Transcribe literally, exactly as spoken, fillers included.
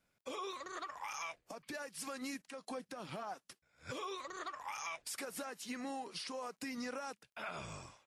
Опять звонит какой-то гад. Сказать ему, что ты не рад?